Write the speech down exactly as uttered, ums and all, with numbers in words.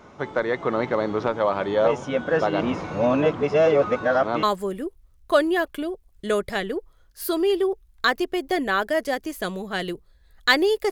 afectaría económicamente, o sea, se bajaría. Pues siempre మావోలు, కొన్యాక్లు, లోఠాలు, సుమీలు అతిపెద్ద నాగా జాతి సమూహాలు అనేక